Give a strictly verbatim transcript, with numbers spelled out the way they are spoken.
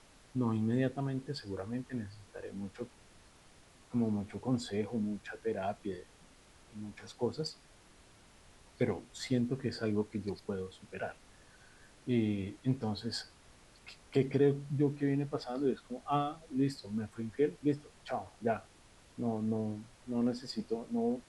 No, inmediatamente seguramente necesitaré mucho, como mucho consejo, mucha terapia y muchas cosas, pero siento que es algo que yo puedo superar. Y entonces, ¿qué, qué creo yo que viene pasando? Y es como, ah, listo, me fue infiel, listo, chao, ya. No, no, no necesito, no,